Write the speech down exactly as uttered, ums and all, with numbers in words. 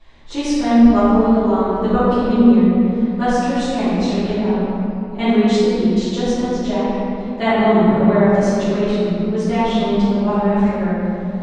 She swam pluckily along, the boat keeping near, lest her strength should give out, and reached the beach just as Jack, that moment aware of the situation, was dashing into the water after her.